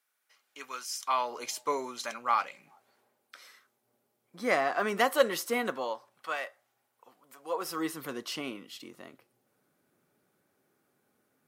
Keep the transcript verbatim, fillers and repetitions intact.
it was all exposed and rotting. Yeah, I mean, that's understandable, but what was the reason for the change, do you think?